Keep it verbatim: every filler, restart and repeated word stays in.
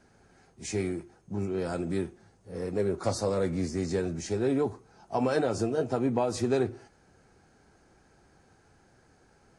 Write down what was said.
şey bu yani bir e, ne bileyim kasalara gizleyeceğiniz bir şeyler yok. Ama en azından tabii bazı şeyleri